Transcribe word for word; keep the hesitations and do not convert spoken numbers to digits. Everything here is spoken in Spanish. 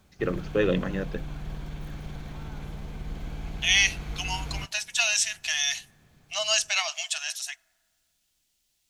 siquiera me juega, imagínate. Eh, como, como te he escuchado decir que no, no esperabas mucho de estos.